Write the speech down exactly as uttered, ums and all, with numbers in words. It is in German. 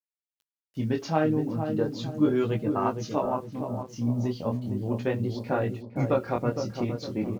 Die Mitteilung und die dazugehörige Ratsverordnung beziehen sich auf die Notwendigkeit, Überkapazität zu reduzieren.